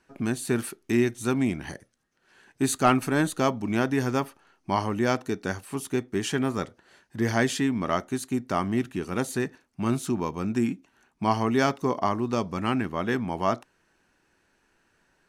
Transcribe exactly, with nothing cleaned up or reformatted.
میں صرف ایک زمین ہے۔ اس کانفرنس کا بنیادی ہدف ماحولیات کے تحفظ کے پیش نظر رہائشی مراکز کی تعمیر کی غرض سے منصوبہ بندی، ماحولیات کو آلودہ بنانے والے مواد